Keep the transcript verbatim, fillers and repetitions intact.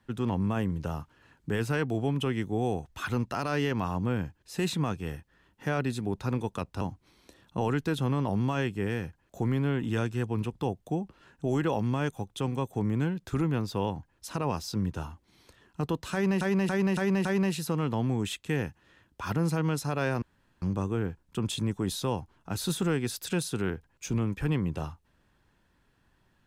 둔 엄마입니다. 매사에 모범적이고 바른 딸아이의 마음을 세심하게 헤아리지 못하는 것 같아 어릴 때 저는 엄마에게 고민을 이야기해 본 적도 없고 오히려 엄마의 걱정과 고민을 들으면서 살아왔습니다. 또 타인의, 타인의, 타인의, 타인의, 타인의 시선을 너무 의식해 바른 삶을 살아야 하는 강박을 좀 지니고 있어 스스로에게 스트레스를 주는 편입니다.